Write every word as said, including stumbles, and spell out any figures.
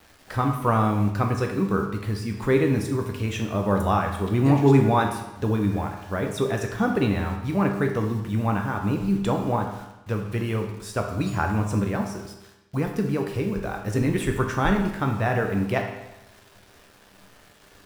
come from companies like Uber, because you've created this Uberification of our lives where we want what we want the way we want it, right? So as a company now, you want to create the loop you want to have. Maybe you don't want the video stuff we have, you want somebody else's. We have to be okay with that. As an industry, if we're trying to become better and get